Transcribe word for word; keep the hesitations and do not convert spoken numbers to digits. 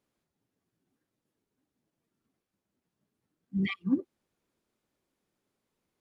Nenhum?